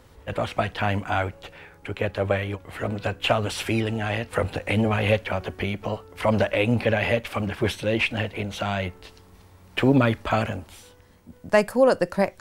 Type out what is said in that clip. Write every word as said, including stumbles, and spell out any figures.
It was my time out to get away from the jealous feeling I had, from the envy I had to other people, from the anger I had, from the frustration I had inside, to my parents. They call it the crack